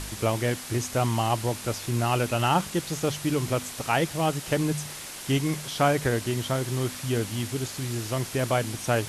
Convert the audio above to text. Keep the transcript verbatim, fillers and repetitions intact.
Die Blau-Gelb-Blister Marburg das Finale. Danach gibt es das Spiel um Platz drei quasi, Chemnitz gegen Schalke, gegen Schalke null vier. Wie würdest du die Saisons der beiden bezeichnen?